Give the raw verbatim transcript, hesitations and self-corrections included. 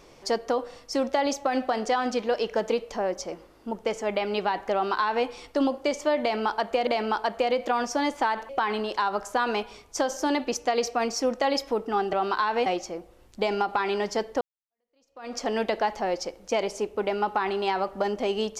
જથ્થો સુડતાલીસ પોઈન્ટ પંચાવન જેટલો એકત્રિત થયો છે। મુક્તેશ્વર ડેમની વાત કરવામાં આવે તો મુક્તેશ્વર ડેમમાં અત્યારે ડેમમાં અત્યારે ત્રણસો ને સાત પાણીની આવક સામે છસો ને પિસ્તાલીસ પોઈન્ટ સુડતાલીસ ફૂટ નોંધવામાં આવે છે। ડેમમાં પાણીનો જથ્થો અડત્રીસ પોઈન્ટ છન્નું ટકા થયો છે, જ્યારે સીપુ ડેમમાં પાણીની આવક બંધ થઈ ગઈ છે।